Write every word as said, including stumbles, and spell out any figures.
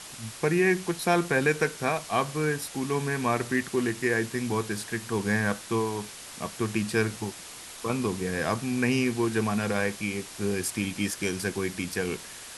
पर ये कुछ साल पहले तक था। अब स्कूलों में मारपीट को लेके आई थिंक बहुत स्ट्रिक्ट हो गए हैं अब तो। अब तो टीचर को बंद हो गया है। अब नहीं वो जमाना रहा है कि एक स्टील की स्केल से कोई टीचर